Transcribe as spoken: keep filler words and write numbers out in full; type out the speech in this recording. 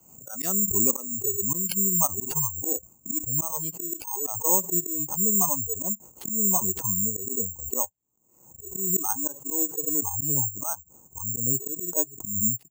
그러면 돌려받는 세금은 십육만 오천 원이고 이 백만 원이 수익이 잘 나서 세배인 삼백만 원이 되면 십육만 오천 원을 내게 되는 거죠. 수익이 많이 날수록 세금을 많이 내야 하지만 원금을 세배까지 돌리긴